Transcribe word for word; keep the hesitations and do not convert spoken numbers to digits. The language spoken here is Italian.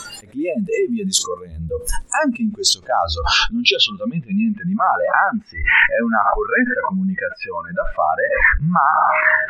cliente e via discorrendo. Anche in questo caso non c'è assolutamente niente di male, anzi è una corretta comunicazione da fare, ma